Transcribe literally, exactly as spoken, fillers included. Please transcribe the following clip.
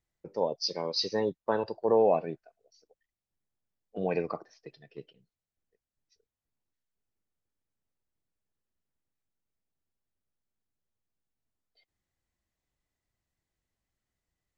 とは違う自然いっぱいのところを歩いたのがすごい思い出深くて素敵な経験です。